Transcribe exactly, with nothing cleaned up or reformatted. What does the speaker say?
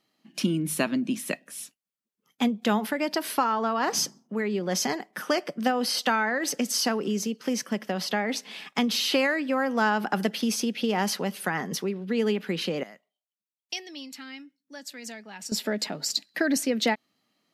nineteen seventy-six. And don't forget to follow us where you listen. Click those stars. It's so easy. Please click those stars and share your love of the P C P S with friends. We really appreciate it. In the meantime, let's raise our glasses for a toast, courtesy of Jack.